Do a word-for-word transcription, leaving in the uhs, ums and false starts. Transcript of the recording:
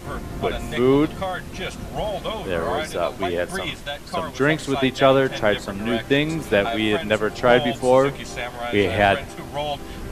quick food. There was, uh, we had some, some drinks with each other, tried some new things that we had never tried before. We had